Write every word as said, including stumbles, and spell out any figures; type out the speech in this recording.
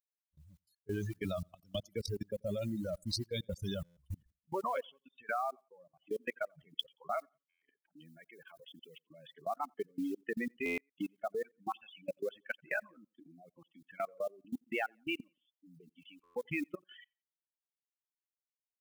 Es decir, que las matemáticas en catalán y la física en castellano. Bueno, eso será la programación de cada centro escolar. También hay que dejar a los centros escolares que lo hagan, pero evidentemente tiene que haber más asignaturas en castellano. El Tribunal Constitucional ha dado de al menos un veinticinco por ciento.